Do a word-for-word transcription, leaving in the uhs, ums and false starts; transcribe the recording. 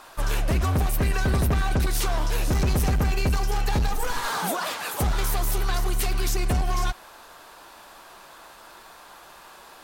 They gon' force me to lose my control. Niggas ain't ready to walk down the road. What? Fuck me so see man, we taking shit over.